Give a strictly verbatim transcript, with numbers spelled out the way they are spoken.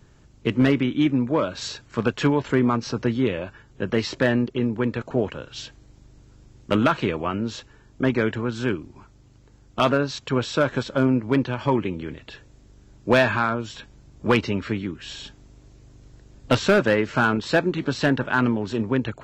It may be even worse for the two or three months of the year that they spend in winter quarters. The luckier ones may go to a zoo, others to a circus-owned winter holding unit, warehoused, waiting for use. A survey found seventy percent of animals in winter